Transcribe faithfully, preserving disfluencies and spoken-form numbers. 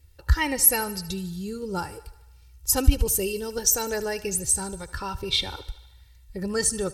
what kind of sounds do you like? Some people say, you know, the sound I like is the sound of a coffee shop. I can listen to a